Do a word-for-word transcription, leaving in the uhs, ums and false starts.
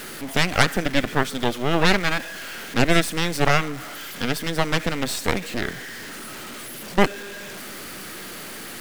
thing, I tend to be the person who goes, well, wait a minute, maybe this means that I'm, maybe this means I'm making a mistake here. But